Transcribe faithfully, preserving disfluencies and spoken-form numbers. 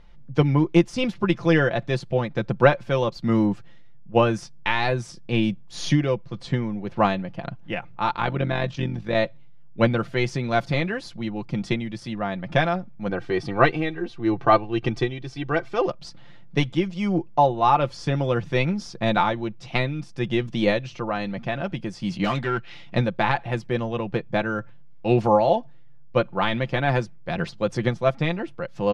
the move, it seems pretty clear at this point that the Brett Phillips move was as a pseudo platoon with Ryan McKenna. Yeah. I, I would imagine that when they're facing left-handers, we will continue to see Ryan McKenna. When they're facing right-handers, we will probably continue to see Brett Phillips. They give you a lot of similar things, and I would tend to give the edge to Ryan McKenna because he's younger and the bat has been a little bit better overall. But Ryan McKenna has better splits against left-handers. Brett Phillips